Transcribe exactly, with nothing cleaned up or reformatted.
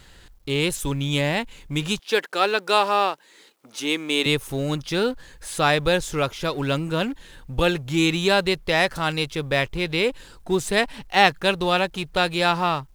एह् सुनियै मिगी झटका लग्गा हा जे मेरे फोन च साइबर सुरक्षा लुआंघन बल्गेरिया दे तैह्‌खाने च बैठे दे कुसै हैकर द्वारा कीता गेआ हा।